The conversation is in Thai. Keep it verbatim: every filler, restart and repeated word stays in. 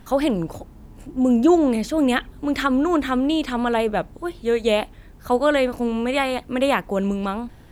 เขาเห็นมึงยุ่งไงช่วงเนี้ยมึงทำนู่นทำนี่ทำอะไรแบบโอ๊ยเยอะแยะเขาก็เลยคงไม่ได้ไม่ได้อยากกวนมึงมั้ง